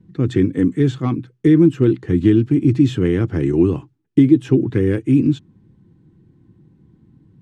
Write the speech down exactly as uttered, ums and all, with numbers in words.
der til en M S-ramt eventuelt kan hjælpe i de svære perioder. Ikke to dage ens.